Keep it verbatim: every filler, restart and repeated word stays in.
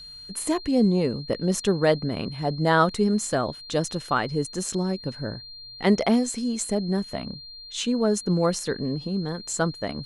Sepia knew that Mister Redmain had now to himself justified his dislike of her, and as he said nothing, she was the more certain he meant something.